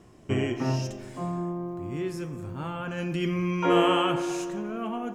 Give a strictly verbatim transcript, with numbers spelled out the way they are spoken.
Bizim Wahnen die Maschke